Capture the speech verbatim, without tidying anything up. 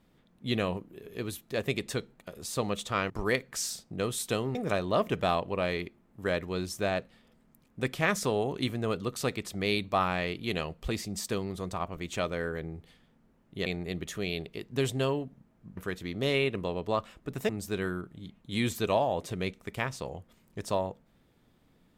you know, it was, I think it took so much time. Bricks, no stone. The thing that I loved about what I read was that the castle, even though it looks like it's made by, you know, placing stones on top of each other and yeah, in, in between, it, there's no for it to be made and blah, blah, blah. But the things that are used at all to make the castle, it's all